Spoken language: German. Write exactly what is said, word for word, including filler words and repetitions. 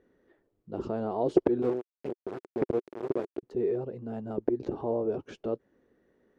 Nach einer Ausbildung arbeitete er in einer Bildhauerwerkstatt.